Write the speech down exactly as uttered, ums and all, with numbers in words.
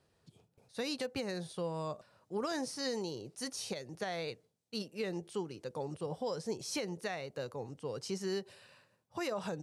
所以就变成说，无论是你之前在立院助理的工作，或者是你现在的工作，其实会有很